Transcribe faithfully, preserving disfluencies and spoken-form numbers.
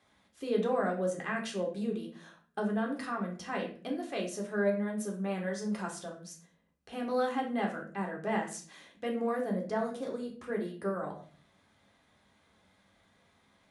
Theodora was an actual beauty, of an uncommon type, in the face of her ignorance of manners and customs. Pamela had never, at her best, been more than a delicately pretty girl.